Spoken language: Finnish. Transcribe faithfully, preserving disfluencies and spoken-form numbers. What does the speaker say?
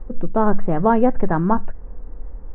taakse ja vaan jatketaan matkaa.